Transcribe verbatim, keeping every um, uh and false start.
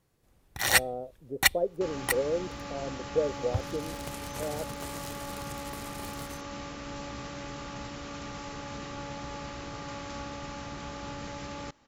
Uh, despite getting banned on the Quez Watkins app,